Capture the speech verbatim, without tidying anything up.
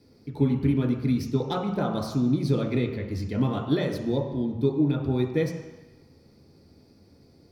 secoli prima di Cristo, abitava su un'isola greca che si chiamava Lesbo, appunto, una poetessa